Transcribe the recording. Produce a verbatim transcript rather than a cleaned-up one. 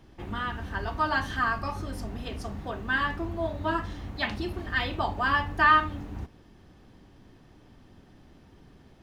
มากอะค่ะแล้วก็ราคาก็คือสมเหตุสมผลมากก็งงว่าอย่างที่คุณไอซ์บอกว่าจ้าง